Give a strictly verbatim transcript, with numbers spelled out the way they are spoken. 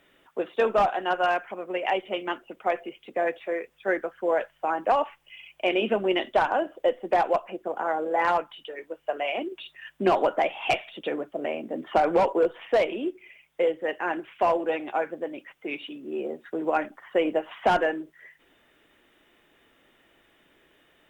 We've still got another probably eighteen months of process to go to, through before it's signed off. And even when it does, it's about what people are allowed to do with the land, not what they have to do with the land. And so what we'll see is it unfolding over the next thirty years. We won't see the sudden